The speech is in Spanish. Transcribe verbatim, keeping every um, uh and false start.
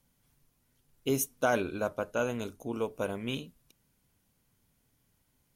Es tal la patada en el culo para mí